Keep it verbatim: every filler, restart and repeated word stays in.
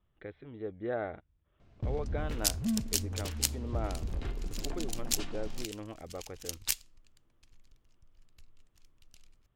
Kasamgyabea a ɔwɔ Ghana edikanfo binom a wɔkɔyi hɔn botaabie no ho abakɔsɛm.